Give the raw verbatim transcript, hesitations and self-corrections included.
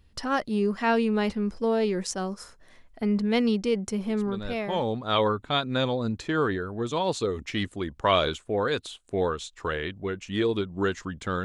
taught you how you might employ yourself, and many did to him repair. At home, our continental interior was also chiefly prized for its forest trade, which yielded rich returns